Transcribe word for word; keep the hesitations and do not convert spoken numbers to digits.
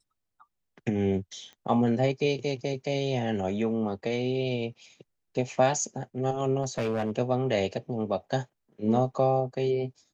Ừm, ông mình thấy cái cái cái cái à, nội dung mà cái cái Fast á, nó nó xoay quanh cái vấn đề các nhân vật á, nó có cái